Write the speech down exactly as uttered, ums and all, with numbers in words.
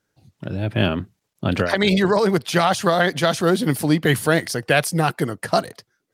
I'd have him undrafted. I mean, you're rolling with Josh Ryan, Josh Rosen, and Felipe Franks. Like that's not going to cut it.